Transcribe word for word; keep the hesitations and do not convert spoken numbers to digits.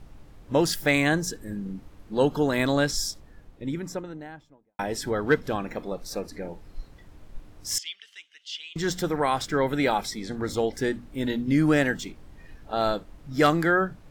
most fans and local analysts, and even some of the national guys who I ripped on a couple episodes ago, seem to think that changes to the roster over the offseason resulted in a new energy. Uh, younger,